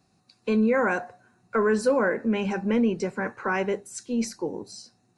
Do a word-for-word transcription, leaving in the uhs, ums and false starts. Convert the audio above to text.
In Europe, a resort may have many different private ski schools.